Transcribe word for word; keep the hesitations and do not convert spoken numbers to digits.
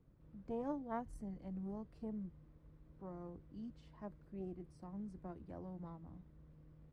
Dale Watson and Will Kimbrough each have created songs about Yellow Mama.